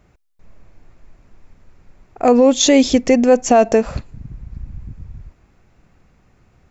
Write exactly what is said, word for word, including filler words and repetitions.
лучшие хиты двадцатых